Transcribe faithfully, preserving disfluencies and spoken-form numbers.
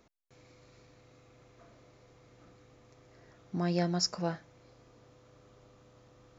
моя москва